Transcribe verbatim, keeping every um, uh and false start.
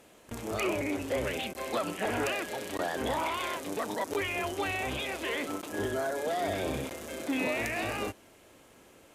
Where, where is it? He's not away.